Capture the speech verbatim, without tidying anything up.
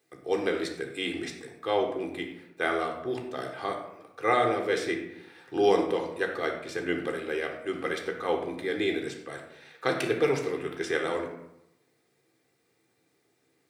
onnellisten ihmisten kaupunki. Täällä on puhtain kraanavesi, luonto ja kaikki sen ympärillä ja ympäristökaupunki ja niin edespäin. Kaikki ne perustelut, jotka siellä on